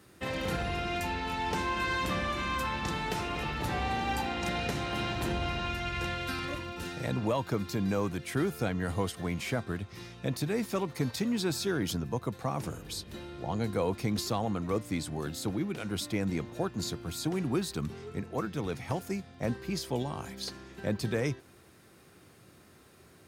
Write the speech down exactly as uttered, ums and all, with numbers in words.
And welcome to Know the Truth. I'm your host, Wayne Shepherd, and today Philip continues a series in the book of Proverbs. Long ago, King Solomon wrote these words so we would understand the importance of pursuing wisdom in order to live healthy and peaceful lives. And today,